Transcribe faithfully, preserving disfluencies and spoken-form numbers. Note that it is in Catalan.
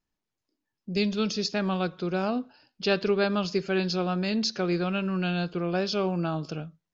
Dins d'un sistema electoral ja trobem els diferents elements que li donen una naturalesa o una altra.